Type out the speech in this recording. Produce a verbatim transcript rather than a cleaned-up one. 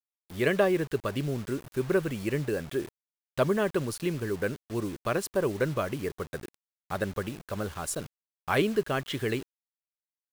இரண்டாயிரத்து பதிமூன்று பிப்ரவரி இரண்டு அன்று தமிழ்நாட்டு முஸ்லிம்களுடன் ஒரு பரஸ்பர உடன்பாடு ஏற்பட்டது. அதன்படி கமல்ஹாசன் ஐந்து காட்சிகளை